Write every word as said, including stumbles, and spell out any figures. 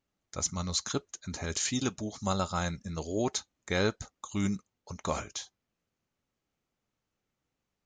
Das Manuskript enthält viele Buchmalereien in Rot, Gelb, Grün und Gold.